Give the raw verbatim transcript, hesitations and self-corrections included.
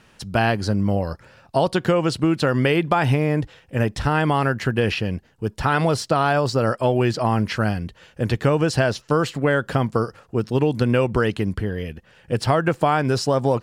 bags, and more. All Tecovas boots are made by hand in a time-honored tradition with timeless styles that are always on trend. And Tecovas has first wear comfort with little to no break-in period. It's hard to find this level of